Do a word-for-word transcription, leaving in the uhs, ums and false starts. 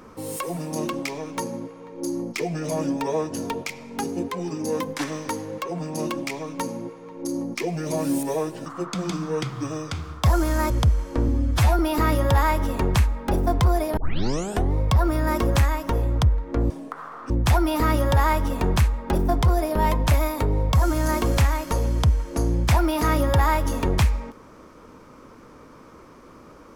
Tell me how you like it. Tell me how you like it. If I put it right there. Tell me like you like it. Tell me how you like it. If I put it right there. Tell me like it. Tell me how you like it. If I put it right there. Tell me like you like it. Tell me how you like it. If I put it right there. Tell me like you like it. Tell me how you like it.